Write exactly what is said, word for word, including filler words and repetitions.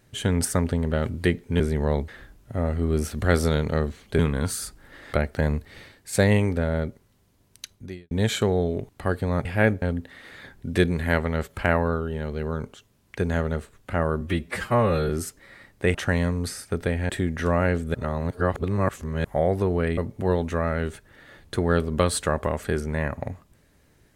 mentioned something about Dick Newsworld, uh, who was the president of Tunis back then, saying that the initial parking lot had, had didn't have enough power. You know, they weren't didn't have enough power because they trams that they had to drive the from it all the way up World Drive to where the bus drop off is now.